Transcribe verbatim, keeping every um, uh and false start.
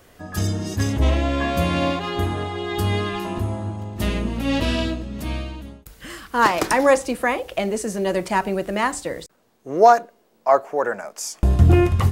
Hi, I'm Rusty Frank, and this is another Tapping with the Masters. What are quarter notes?